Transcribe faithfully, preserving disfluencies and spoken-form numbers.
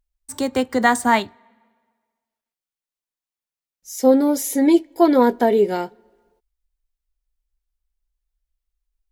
助けてください。その隅っこのあたりが